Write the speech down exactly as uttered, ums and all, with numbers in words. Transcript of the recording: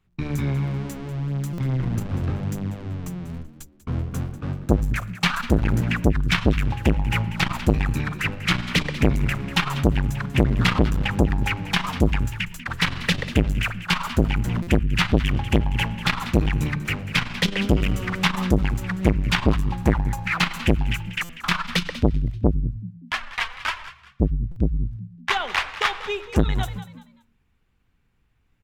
Yo, don't be coming up.